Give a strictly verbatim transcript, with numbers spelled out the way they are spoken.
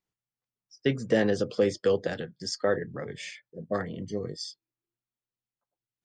Stig's den is a place built out of discarded rubbish that Barney enjoys.